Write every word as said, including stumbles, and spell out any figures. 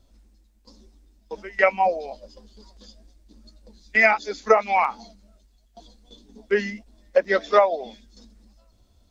Obeyama wo Nia Efra no a Obeyi e de Efra wo